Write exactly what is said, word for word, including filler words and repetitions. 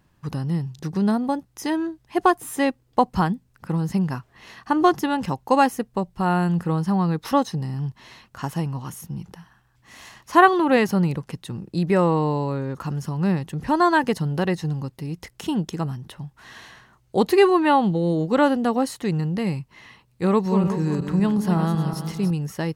보다는 누구나 한 번쯤 해봤을 법한 그런 생각, 한 번쯤은 겪어봤을 법한 그런 상황을 풀어주는 가사인 것 같습니다. 사랑 노래에서는 이렇게 좀 이별 감성을 좀 편안하게 전달해주는 것들이 특히 인기가 많죠. 어떻게 보면 뭐 오그라든다고 할 수도 있는데 여러분 그 동영상 스트리밍 사이트